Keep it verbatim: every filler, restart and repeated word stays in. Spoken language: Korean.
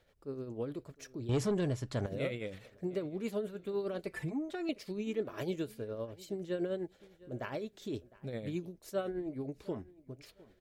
그 월드컵 축구 예선전 했었잖아요. 예, 예. 근데 우리 선수들한테 굉장히 주의를 많이 줬어요. 심지어는 나이키, 네. 미국산 용품, 뭐 축